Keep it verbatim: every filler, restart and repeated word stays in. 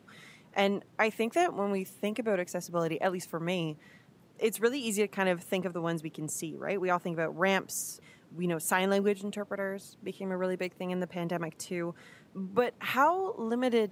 And I think that when we think about accessibility, at least for me, it's really easy to kind of think of the ones we can see, right? We all think about ramps. We know sign language interpreters became a really big thing in the pandemic too. But how limited